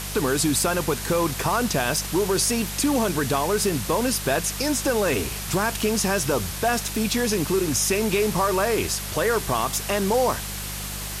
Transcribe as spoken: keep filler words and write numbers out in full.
Customers who sign up with code CONTEST will receive two hundred dollars in bonus bets instantly. DraftKings has the best features, including same-game parlays, player props, and more.